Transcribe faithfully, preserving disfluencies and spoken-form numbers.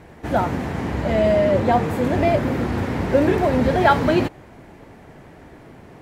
yaptığını ve ömrü boyunca da yapmayı